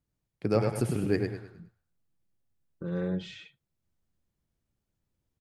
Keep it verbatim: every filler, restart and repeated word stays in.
كده واحد صفر ليه. ماشي.